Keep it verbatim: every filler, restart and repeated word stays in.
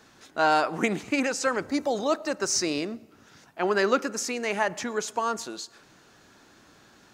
Uh, we need a sermon. People looked at the scene, and when they looked at the scene, they had two responses.